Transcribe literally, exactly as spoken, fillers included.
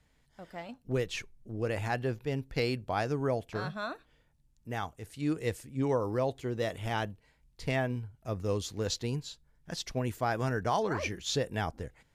Okay. Which would have had to have been paid by the realtor. Uh-huh. Now, if you if you are a realtor that had ten of those listings, that's twenty-five hundred dollars right. you're sitting out there.